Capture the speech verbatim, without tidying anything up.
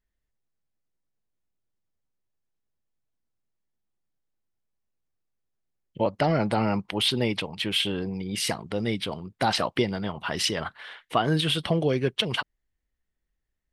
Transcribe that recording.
我当然当然不是那种就是你想的那种大小便的那种排泄了，反正就是通过一个正常。